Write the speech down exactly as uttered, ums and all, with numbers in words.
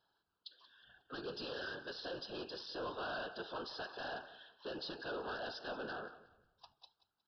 Brigadier Vicente da Silva de Fonseca then took over as governor.